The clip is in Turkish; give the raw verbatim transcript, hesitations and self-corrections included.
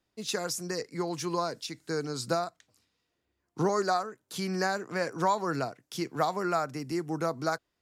içerisinde yolculuğa çıktığınızda Roy'lar, Keen'ler ve Rover'lar, ki Rover'lar dediği burada Black